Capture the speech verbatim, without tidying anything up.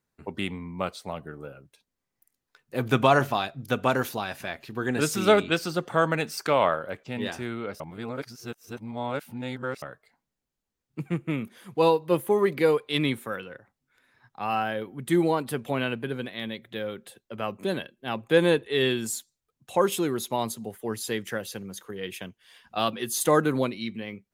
will be much longer lived. The butterfly, the butterfly effect. We're gonna. This see... is a this is a permanent scar akin yeah. to a neighbor spark. Well, before we go any further, I do want to point out a bit of an anecdote about Bennett. Now, Bennett is partially responsible for Save Trash Cinema's creation. Um, it started one evening